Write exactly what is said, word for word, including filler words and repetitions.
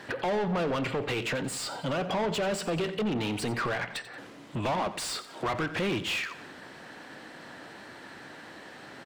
all of my wonderful patrons, and I apologize if I get any names incorrect. Vobs, Robert Page,